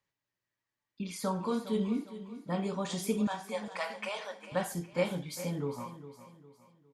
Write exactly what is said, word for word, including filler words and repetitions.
Ils sont contenus dans les roches sédimentaires calcaires des basses terres du Saint-Laurent.